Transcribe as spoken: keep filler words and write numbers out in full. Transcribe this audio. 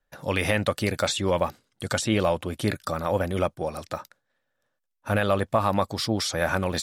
oli hento kirkas juova, joka siilautui kirkkaana oven yläpuolelta. Hänellä oli paha maku suussa ja hän oli